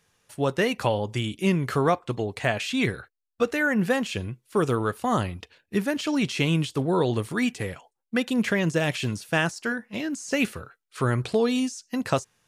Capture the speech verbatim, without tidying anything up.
what they call the incorruptible cashier. But their invention, further refined, eventually changed the world of retail, making transactions faster and safer for employees and customers.